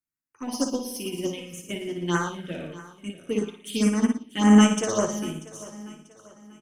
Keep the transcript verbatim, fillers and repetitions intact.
Possible seasonings in the naan dough include cumin and nigella seeds.